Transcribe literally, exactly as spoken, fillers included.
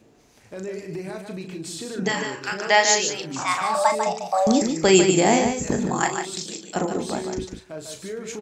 Да, когда жизнь проходит, у них появляется маленький робот.